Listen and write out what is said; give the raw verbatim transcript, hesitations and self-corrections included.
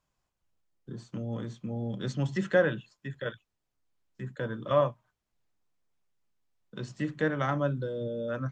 اسمه اسمه اسمه ستيف كارل ستيف كارل ستيف كارل اه ستيف كارل عمل آه انا